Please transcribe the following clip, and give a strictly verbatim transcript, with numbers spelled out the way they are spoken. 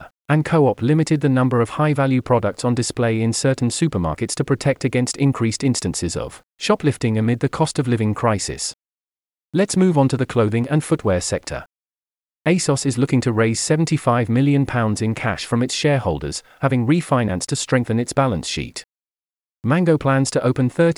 and Co-op limited the number of high-value products on display in certain supermarkets to protect against increased instances of shoplifting amid the cost-of-living crisis. Let's move on to the clothing and footwear sector. ASOS is looking to raise seventy-five million pounds in cash from its shareholders, having refinanced to strengthen its balance sheet. Mango plans to open thirty